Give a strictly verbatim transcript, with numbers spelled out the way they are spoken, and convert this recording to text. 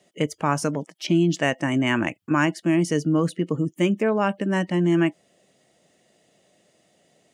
it's possible to change that dynamic. My experience is most people who think they're locked in that dynamic